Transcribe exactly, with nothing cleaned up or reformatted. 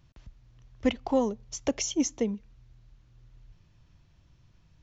приколы с таксистами